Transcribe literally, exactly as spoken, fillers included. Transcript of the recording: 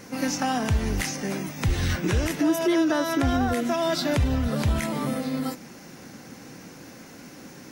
मुस्लिम बस में हिंदी।